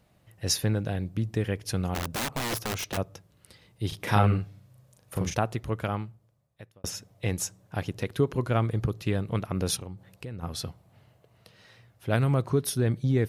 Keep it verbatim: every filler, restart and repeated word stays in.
Es findet ein bidirektionaler Datenaustausch statt. Ich kann vom Statikprogramm etwas ins Architekturprogramm importieren und andersrum genauso. Vielleicht nochmal kurz zu dem I